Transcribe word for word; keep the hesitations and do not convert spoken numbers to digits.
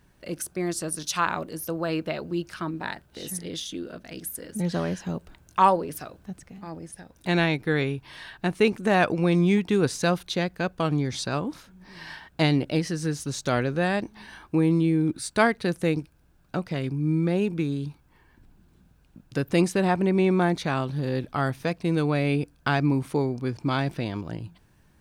experienced as a child is the way that we combat this sure. issue of A C Es. There's always hope. Always hope. That's good. Always hope. And I agree. I think that when you do a self-checkup on yourself, mm-hmm. and A C Es is the start of that, when you start to think, okay, maybe the things that happened to me in my childhood are affecting the way I move forward with my family.